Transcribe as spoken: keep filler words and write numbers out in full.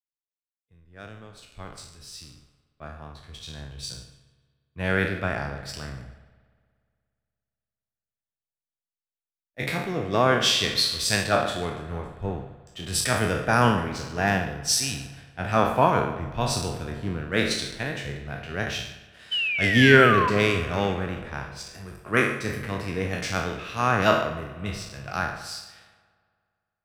In the Uttermost Parts of the Sea by Hans Christian Andersen. Narrated by Alex Lehman. A couple of large ships were sent out toward the North Pole to discover the boundaries of land and sea and how far it would be possible for the human race to penetrate in that direction. A year and a day had already passed, and with great difficulty they had traveled high up amid mist and ice.